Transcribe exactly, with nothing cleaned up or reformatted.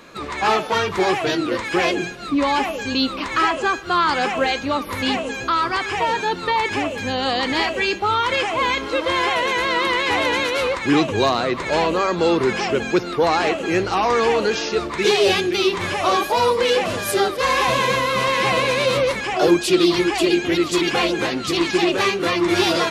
I'll find poor friendless friend. You're sleek as a thoroughbred. Your seats are a feather bed. You'll turn everybody's head today. We'll glide on our motor trip with pride in our ownership. The envy of all we survey. Oh, chitty, you chitty, pretty chitty, bang, bang, chitty, chitty, bang, bang, we'll